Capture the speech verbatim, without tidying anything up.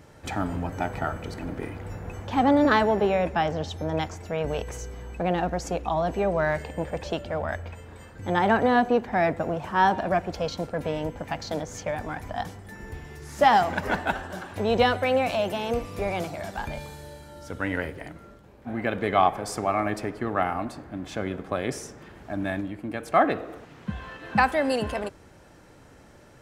determine what that character is going to be. Kevin and I will be your advisors for the next three weeks. We're going to oversee all of your work and critique your work. And I don't know if you've heard, but we have a reputation for being perfectionists here at Martha. So, if you don't bring your A game, you're going to hear about it. So bring your A game. We got a big office, so why don't I take you around and show you the place, and then you can get started. After meeting Kevin,